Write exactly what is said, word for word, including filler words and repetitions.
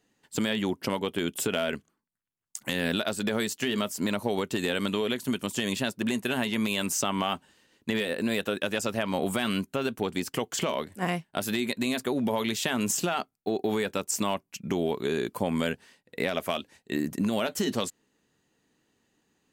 som jag har gjort som har gått ut sådär. Eh, alltså det har ju streamats mina shower tidigare, men då läggs de ut på en streamingtjänst. Det blir inte den här gemensamma, ni vet, ni vet att jag satt hemma och väntade på ett visst klockslag. Nej. Alltså det är, det är en ganska obehaglig känsla och, och vet att snart då eh, kommer i alla fall eh, några tiotals